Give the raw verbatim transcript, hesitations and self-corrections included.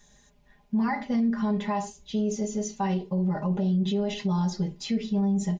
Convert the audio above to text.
Mark then contrasts Jesus' fight over obeying Jewish laws with two healings of